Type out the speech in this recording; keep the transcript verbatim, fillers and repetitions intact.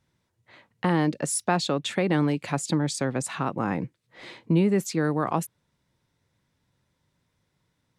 and a special trade-only customer service hotline. New this year, we're also